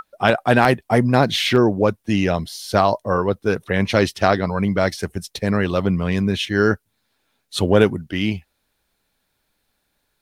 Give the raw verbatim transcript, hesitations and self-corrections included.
I and I I'm not sure what the um sal or what the franchise tag on running backs, if it's ten or eleven million this year. So what it would be.